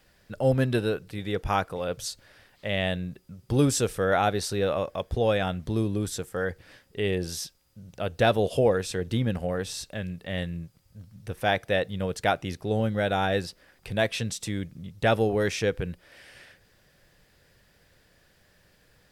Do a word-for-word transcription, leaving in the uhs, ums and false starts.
an omen to the to the apocalypse. And Blucifer, obviously a, a ploy on Blue Lucifer, is a devil horse or a demon horse, and and the fact that, you know, it's got these glowing red eyes, connections to devil worship, and